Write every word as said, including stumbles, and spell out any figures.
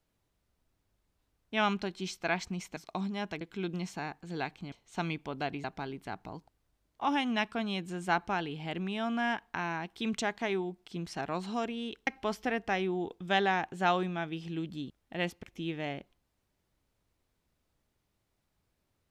Ja mám totiž strašný stres ohňa, tak kľudne sa zľaknem. Sa mi podarí zapáliť zápalku. Oheň nakoniec zapáli Hermiona a kým čakajú, kým sa rozhorí, tak postretajú veľa zaujímavých ľudí, respektíve